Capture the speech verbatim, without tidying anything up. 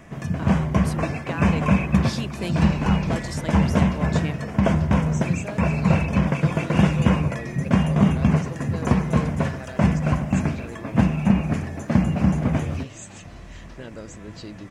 Um, so we've got to keep thinking about legislators like Walt Chamberlain. Nadam se da će i